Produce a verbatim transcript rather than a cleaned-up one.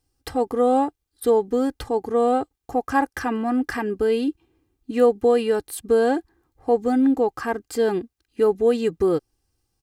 थग्र जबो थग्र खखारखामनखानबै यबयत्सबो हबोन गखारदजों यबयिबो।